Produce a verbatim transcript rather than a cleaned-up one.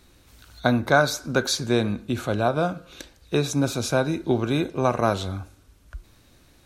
En cas d'accident i fallada, és necessari obrir la rasa.